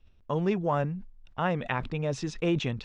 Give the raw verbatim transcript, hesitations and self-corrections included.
Only one. I'm acting as his agent.